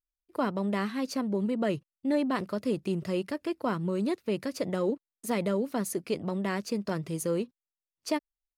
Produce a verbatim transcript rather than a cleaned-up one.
Kết quả bóng đá hai trăm bốn mươi bảy, nơi bạn có thể tìm thấy các kết quả mới nhất về các trận đấu, giải đấu và sự kiện bóng đá trên toàn thế giới. Chắc